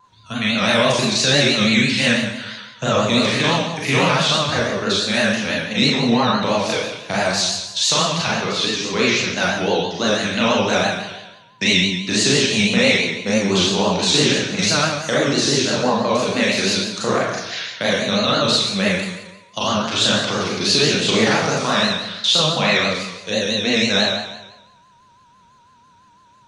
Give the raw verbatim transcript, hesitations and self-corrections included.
I mean, I often say, you know, you can, uh, you know, if you don't, if you don't have some type of risk management, and even Warren Buffett has some type of situation that will let him know that the decision he made maybe was the wrong decision. It's not every decision that Warren Buffett makes is correct. Right? You know, none of us can make a one hundred percent perfect decision, so we have to find some way of admitting that